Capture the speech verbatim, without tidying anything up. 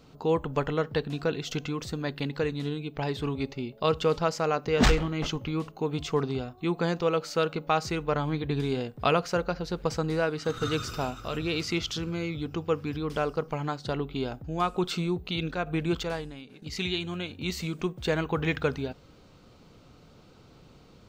Court Buttler technical institute से mechanical engineering की पढ़ाई शुरू की थी और चौथा साल आते आते इन्होंने इंस्टीट्यूट को भी छोड़ दिया। यूँ कहें तो अलख सर के पास सिर्फ बारहवीं की डिग्री है। अलख सर का सबसे पसंदीदा विषय फिजिक्स था और ये इसी हिस्ट्री में यूट्यूब पर वीडियो डालकर पढ़ाना चालू किया। हुआ कुछ यूँ कि इनका वीडियो चला ही नहीं, इसलिए इन्होंने इस यूट्यूब चैनल को डिलीट कर दिया।